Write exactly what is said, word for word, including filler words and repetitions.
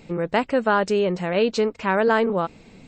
Rebecca Vardy and her agent Caroline Watt.